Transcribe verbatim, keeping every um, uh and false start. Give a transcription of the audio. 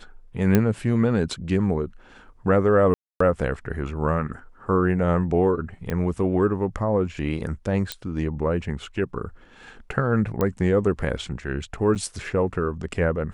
and in a few minutes Gimlet, rather out of breath after his run, hurried on board, and with a word of apology and thanks to the obliging skipper, turned, like the other passengers, towards the shelter of the cabin.